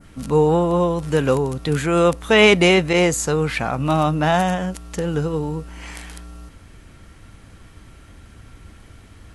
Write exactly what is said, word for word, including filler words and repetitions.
Bord de l'eau, toujours près des vaisseaux, charmant matelot.